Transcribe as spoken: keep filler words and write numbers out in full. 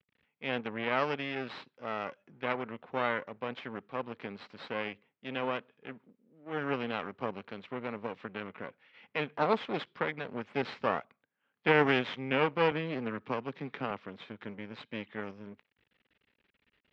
And the reality is uh, that would require a bunch of Republicans to say, you know what, we're really not Republicans. We're going to vote for Democrat. And it also is pregnant with this thought. There is nobody in the Republican conference who can be the speaker of the